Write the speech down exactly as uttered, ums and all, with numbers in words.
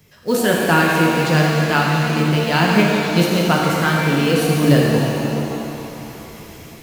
उस रफ्तार से तिजारत ताउन के लिए तैयार है जिसमें पाकिस्तान के लिए सहूलत हो।